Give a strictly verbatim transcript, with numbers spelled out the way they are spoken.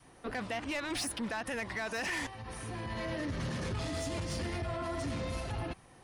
Naprawdę? Ja bym wszystkim dała tę nagrodę.